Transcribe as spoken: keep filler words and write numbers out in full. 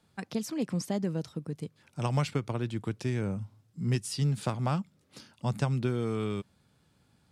Quels sont les constats de votre côté ? Alors moi, je peux parler du côté euh, médecine, pharma. En termes de